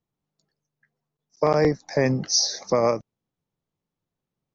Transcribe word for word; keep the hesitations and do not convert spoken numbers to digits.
Fivepence, father.